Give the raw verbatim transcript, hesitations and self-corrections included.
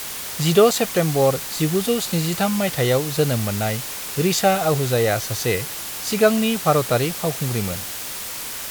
जिद' सेप्टेम्बर जिगुजौ स्निजिथाम मायथाइयाव जोनोम मोननाय ऋचा आहूजाया सासे सिगांनि भारतारि फावखुंग्रिमोन।